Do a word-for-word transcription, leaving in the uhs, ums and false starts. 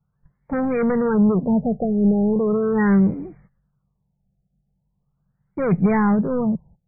ถ้าให้มันวันหยุดราชการนะรู้หรือยังหยุดยาวด้วย